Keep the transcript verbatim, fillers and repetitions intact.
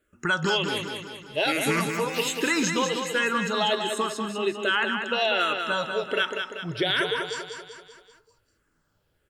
Para dono. Né? Uhum. Foram os três donos que saíram de lá de sócio minoritário para comprar o de água